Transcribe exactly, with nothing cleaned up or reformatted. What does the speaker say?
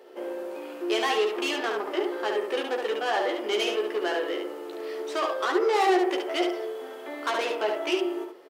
ஏன்னா எப்படியும் நமக்கு அது திரும்ப திரும்ப அது நினைவுக்கு வருது. சோ அந்நேரத்துக்கு அதை பற்றி